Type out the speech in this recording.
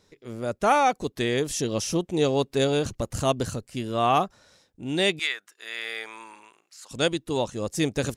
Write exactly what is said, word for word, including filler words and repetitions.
ואתה כותב שרשות ניירות ערך פתחה בחקירה נגד אה, סוכני ביטוח, יועצים, תכף